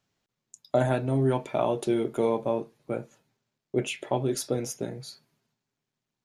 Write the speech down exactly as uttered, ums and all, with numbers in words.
I had no real pal to go about with, which probably explains things.